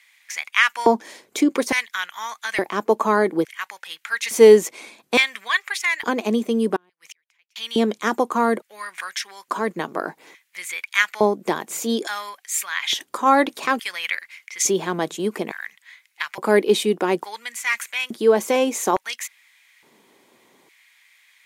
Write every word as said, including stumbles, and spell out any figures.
at Apple, two percent on all other Apple Card with Apple Pay purchases, and one percent on anything you buy with your Titanium Apple Card or virtual card number. Visit apple.co slash card calculator to see how much you can earn. Apple Card issued by Goldman Sachs Bank U S A, Salt Lake City.